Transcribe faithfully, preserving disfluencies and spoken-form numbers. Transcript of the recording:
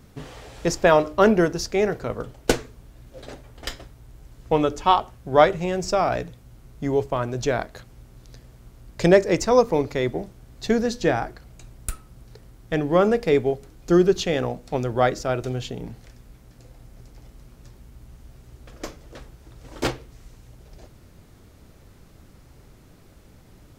is found under the scanner cover. On the top right-hand side, you will find the jack. Connect a telephone cable to this jack and run the cable through the channel on the right side of the machine.